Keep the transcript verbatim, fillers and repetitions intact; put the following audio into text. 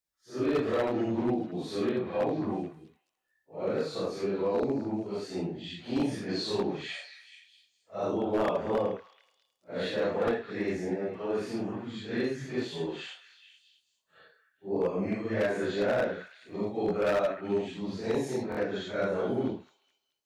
Se eu levar um grupo, se eu levar um grupo, olha só, se eu levar um grupo assim de quinze pessoas, alugo uma van, acho que a van é treze, né? Então assim, um grupo de treze pessoas. Pô, mil reais a diária, eu vou cobrar uns duzentos e cinquenta de cada um,